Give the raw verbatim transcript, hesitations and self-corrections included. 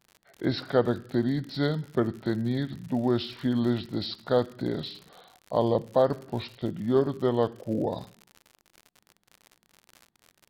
Es caracteritzen per tenir dues files d'escates a la part posterior de la cua.